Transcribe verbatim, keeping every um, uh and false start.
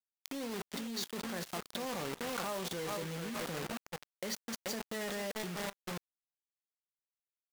Tiuj tri supraj faktoroj, kaŭzoj de militoj, estas cetere